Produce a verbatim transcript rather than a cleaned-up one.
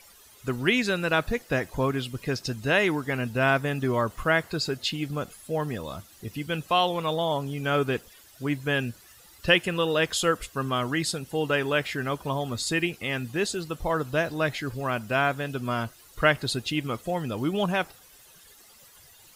The reason that I picked that quote is because today we're going to dive into our practice achievement formula. If you've been following along, you know that we've been taking little excerpts from my recent full-day lecture in Oklahoma City, and this is the part of that lecture where I dive into my practice achievement formula. We won't have